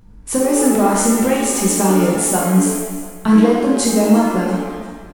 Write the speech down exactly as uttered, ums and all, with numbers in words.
So Ysambras embraced his valiant sons, and led them to their mother.